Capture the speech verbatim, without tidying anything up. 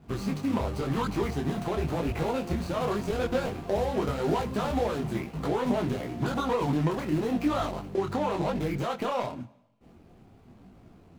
For sixty months on your choice of new twenty twenty Kona, Tucson, or Santa Fe. All with a lifetime warranty. Corum Hyundai, River Road in Meridian and Puyallup. Or Corum Hyundai dot com.